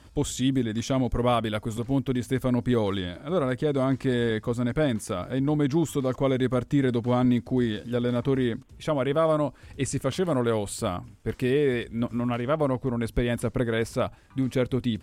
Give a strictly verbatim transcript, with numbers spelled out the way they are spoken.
possibile, diciamo probabile a questo punto di Stefano Pioli. Allora le chiedo anche cosa ne pensa. È il nome giusto dal quale ripartire dopo anni in cui gli allenatori, diciamo, arrivavano e si facevano le ossa perché no, non arrivavano con un'esperienza pregressa di un certo tipo.